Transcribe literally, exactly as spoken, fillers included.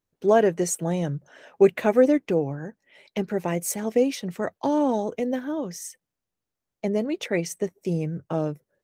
blood of this lamb would cover their door and provide salvation for all in the house. And then we trace the theme of